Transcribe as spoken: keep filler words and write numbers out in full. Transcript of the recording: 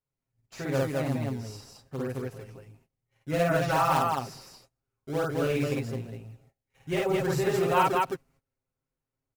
treat our families horrifically. Yet our jobs work lazily. Yet we're presented with opportunities